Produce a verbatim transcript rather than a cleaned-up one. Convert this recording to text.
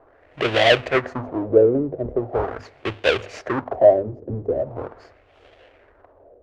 The ride takes you through rolling country hills with both steep climbs and downhills.